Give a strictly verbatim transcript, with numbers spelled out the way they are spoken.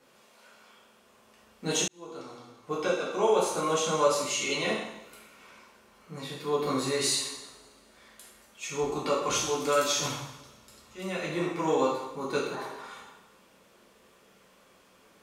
Значит, вот оно. Вот это провод станочного освещения. Значит, вот он здесь. Чего куда пошло дальше. Один провод. Вот этот.